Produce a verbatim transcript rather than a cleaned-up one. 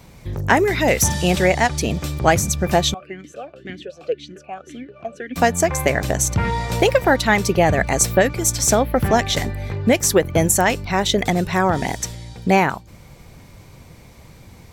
I'm your host, Andrea Epting, licensed professional counselor, master's addictions counselor, and certified sex therapist. Think of our time together as focused self-reflection mixed with insight, passion, and empowerment. Now,